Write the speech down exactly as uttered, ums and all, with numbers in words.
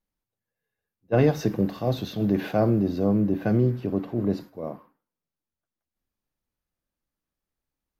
Derrière ces contrats, ce sont des femmes, des hommes, des familles qui retrouvent l'espoir.